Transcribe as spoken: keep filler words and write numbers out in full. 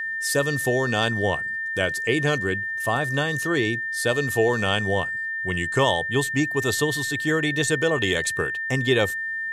seven four nine one. That's eight hundred, five nine three, seven four nine one. When you call, you'll speak with a Social Security disability expert and get a